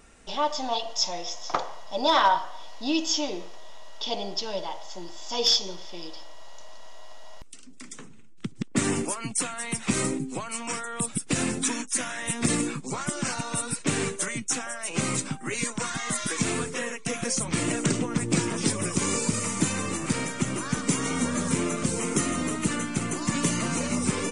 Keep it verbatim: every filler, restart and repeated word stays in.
how to make toast, and now you too can enjoy that sensational food. One time, one world, two times, one love, three times, rewind, cause you would dedicate this song to everyone that gives you the